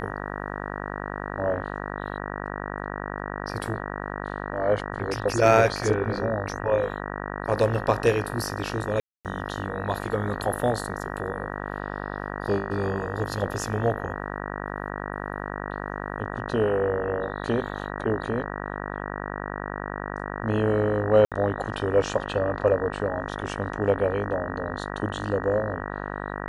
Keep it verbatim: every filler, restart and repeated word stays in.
Ouais. C'est tout. Ouais, je ne vais pas claques, cette euh, maison. Hein. Tu vois, enfin, dormir par terre et tout, c'est des choses voilà, qui, qui ont marqué comme notre enfance, donc c'est pour euh, re, revivre un peu ces moments, quoi. Écoute, euh, ok, ok, ok. Mais euh, ouais, bon, écoute, là je sortirai même pas la voiture, hein, parce que je sais même pas où la garer dans, dans ce taudis là-bas.